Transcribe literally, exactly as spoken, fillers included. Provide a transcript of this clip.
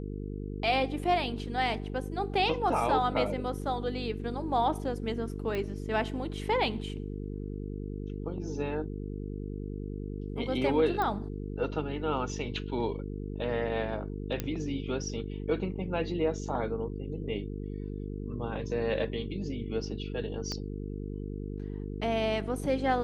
é diferente, não é? Tipo assim, não tem emoção, Total, a mesma emoção do livro, não mostra as mesmas coisas. Eu acho muito diferente. Pois é. Não gostei eu, muito, não. Eu também não, assim, tipo, é, é visível, assim. Eu tenho que terminar de ler a saga, eu não terminei. Mas é, é bem visível essa diferença. É, você já